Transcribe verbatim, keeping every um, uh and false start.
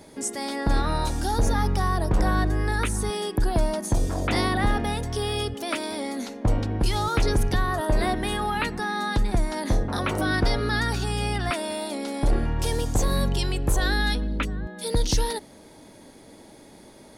Stay long, cause I got a garden of secrets that I've been keeping. You just gotta let me work on it. I'm finding my healing. Give me time, give me time, and I try to